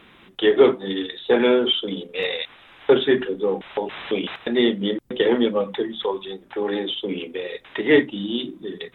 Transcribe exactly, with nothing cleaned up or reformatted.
结合比现在水面特色这种水，那明显明白对所见都是水面，这个地